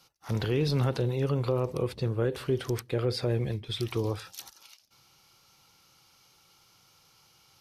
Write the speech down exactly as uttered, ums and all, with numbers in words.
Andresen hat ein Ehrengrab auf dem Waldfriedhof Gerresheim in Düsseldorf.